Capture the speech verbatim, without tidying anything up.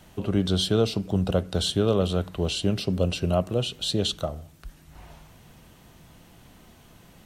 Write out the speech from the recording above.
Autorització de subcontractació de les actuacions subvencionables, si escau.